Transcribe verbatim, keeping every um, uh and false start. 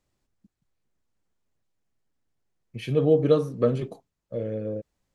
Şimdi bu biraz bence